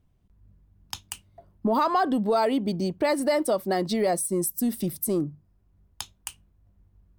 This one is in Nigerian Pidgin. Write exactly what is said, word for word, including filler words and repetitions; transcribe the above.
Muhammadu Buhari be the president of Nigeria since twenty fifteen.